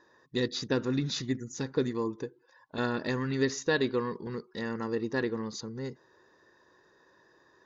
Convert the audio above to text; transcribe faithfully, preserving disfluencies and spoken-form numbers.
Vi ha citato l'incipit un sacco di volte. Eh, è un'università, ricono- un- è una verità riconosciuta